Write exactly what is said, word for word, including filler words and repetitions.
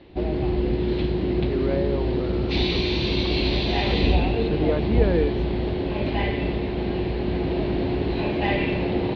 derail. Uh, so the idea is